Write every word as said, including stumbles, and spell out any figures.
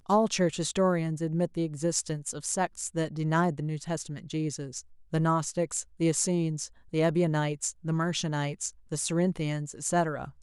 All church historians admit the existence of sects that denied the New Testament Jesus. The Gnostics, the Essenes, the Ebionites, the Marcionites, the Cerinthians, et cetera.